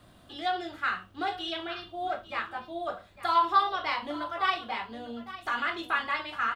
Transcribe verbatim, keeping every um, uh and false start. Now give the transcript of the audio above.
อีกเรื่องหนึ่งค่ะเมื่อกี้ยังไม่ได้พูดอยากจะพูดจองห้องมาแบบนึงแล้วก็ได้อีกแบบนึงสามารถรีฟันได้ไหมคะ